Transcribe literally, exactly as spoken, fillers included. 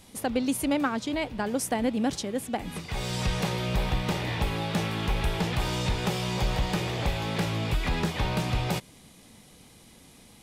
Questa bellissima immagine dallo stand di Mercedes-Benz.